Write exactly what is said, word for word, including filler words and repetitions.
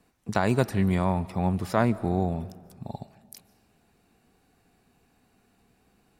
나이가 들면 경험도 쌓이고 뭐